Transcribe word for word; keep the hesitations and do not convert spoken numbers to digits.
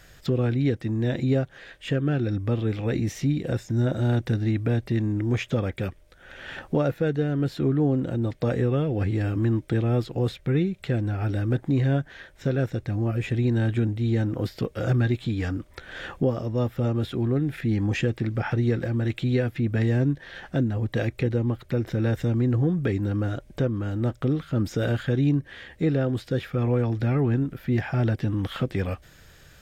استرالية نائية شمال البر الرئيسي أثناء تدريبات مشتركة. وأفاد مسؤولون أن الطائرة وهي من طراز أوسبري كان على متنها ثلاثة وعشرين جنديا أمريكيا. وأضاف مسؤول في مشاة البحرية الأمريكية في بيان أنه تأكد مقتل ثلاثة منهم بينما تم نقل خمسة آخرين إلى مستشفى رويال داروين في حالة خطرة.